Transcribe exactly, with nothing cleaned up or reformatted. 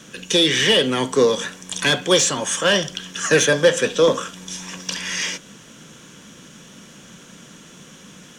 Qu'est gêne encore? Un poisson frais n'a jamais fait tort.